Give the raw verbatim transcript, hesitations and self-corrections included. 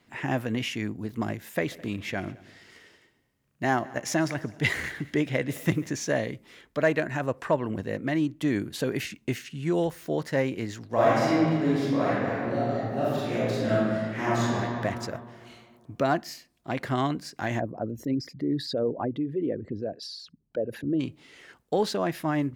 have an issue with my face being shown. Now, that sounds like a big, big-headed thing to say, but I don't have a problem with it. Many do. So if if your forte is writing, please write. I'd love, love to be able to know how to write better. But I can't. I have other things to do, so I do video because that's better for me. Also, I find